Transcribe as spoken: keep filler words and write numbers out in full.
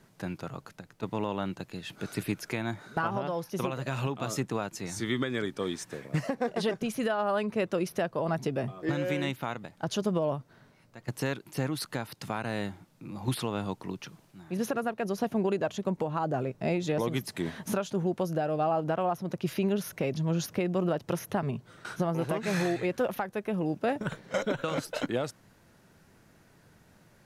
tento rok. Tak to bolo len také špecifické. Ne? Náhodou ste to si... bola taká hlúpa a situácia. Si vymenili to isté. Že ty si dala Helenke to isté ako ona tebe. Len v inej farbe. A čo to bolo? Taká cer- ceruska v tvare huslového kľúču. My sme sa raz napríklad so Saifom kvôli darčekom pohádali. Ej, že ja logicky. Som strašnú hlúposť darovala. Darovala som taký finger skate, že môžeš skateboardovať prstami. Som uh-huh. také hlú... Je to fakt také hlúpe? Dosť. Ja